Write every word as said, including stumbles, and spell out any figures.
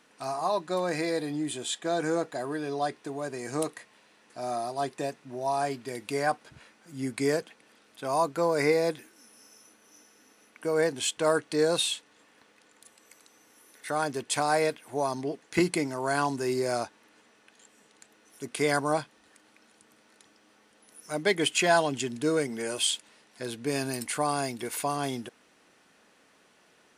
Uh, I'll go ahead and use a scud hook. I really like the way they hook. Uh, I like that wide uh, gap you get. So I'll go ahead, go ahead and start this. Trying to tie it while I'm peeking around the uh, the camera. My biggest challenge in doing this has been in trying to find